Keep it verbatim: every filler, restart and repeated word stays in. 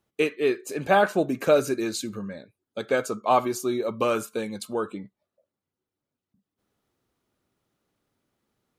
it, it's impactful because it is Superman. Like, that's a, obviously a buzz thing. It's working.